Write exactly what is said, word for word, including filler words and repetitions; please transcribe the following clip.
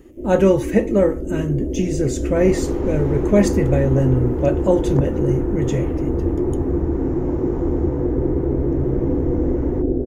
Adolf Hitler and Jesus Christ were requested by Lenin but ultimately rejected.